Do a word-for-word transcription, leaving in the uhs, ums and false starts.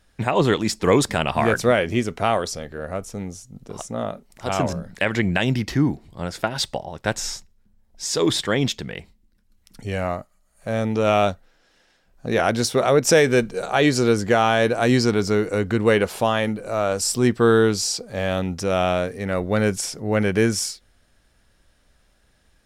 Hauser at least throws kind of hard. That's right. He's a power sinker. Hudson's does not. Power. Hudson's averaging ninety-two on his fastball. Like, that's so strange to me. Yeah. And, uh, yeah, I just I would say that I use it as a guide. I use it as a, a good way to find uh, sleepers, and uh, you know when it's when it is